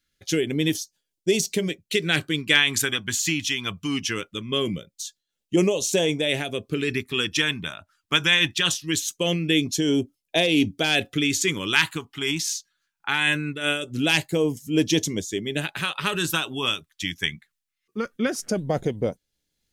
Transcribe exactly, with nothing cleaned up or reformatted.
I mean, if these kidnapping gangs that are besieging Abuja at the moment, you're not saying they have a political agenda, but they're just responding to, A, bad policing or lack of police and uh, lack of legitimacy. I mean, how, how does that work, do you think? Let's step back a bit.